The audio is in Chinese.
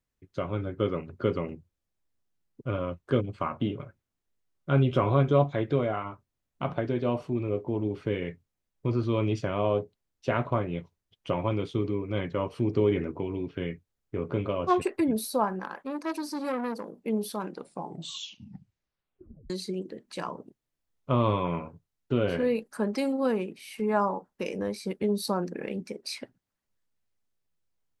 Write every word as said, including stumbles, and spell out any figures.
转换成各种各种呃各种法币嘛。那你转换就要排队啊，啊排队就要付那个过路费，或是说你想要加快你转换的速度，那你就要付多一点的过路费，有更高的钱。他去运算啊，因为他就是用那种运算的方式执行你的交易。嗯，对。所以肯定会需要给那些运算的人一点钱。